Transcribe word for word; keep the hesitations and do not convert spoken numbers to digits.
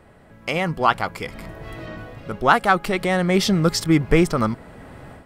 and Blackout Kick. The Blackout Kick animation looks to be based on the